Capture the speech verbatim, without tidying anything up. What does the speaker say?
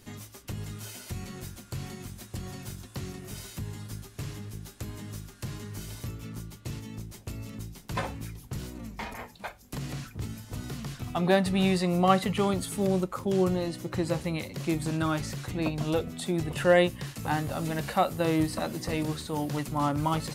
I'm going to be using miter joints for the corners because I think it gives a nice clean look to the tray, and I'm going to cut those at the table saw with my miter